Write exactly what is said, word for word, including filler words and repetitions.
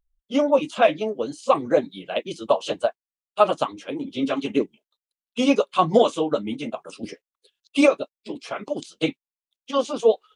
因为蔡英文上任以来一直到现在，他的掌权已经将近六年。第一个，他没收了民进党的初选；第二个，就全部指定，就是说